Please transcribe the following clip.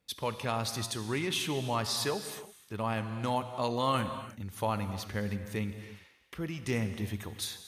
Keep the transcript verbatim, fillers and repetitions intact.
This podcast is to reassure myself that I am not alone in finding this parenting thing pretty damn difficult.